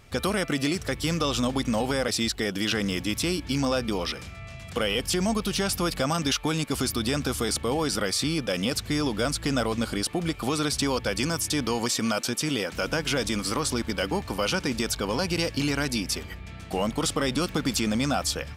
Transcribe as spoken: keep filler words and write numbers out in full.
который определит, каким должно быть новое российское движение детей и молодежи. В проекте могут участвовать команды школьников и студентов СПО из России, Донецкой и Луганской народных республик в возрасте от одиннадцати до восемнадцати лет, а также один взрослый педагог, вожатый детского лагеря или родитель. Конкурс пройдет по пяти номинациям.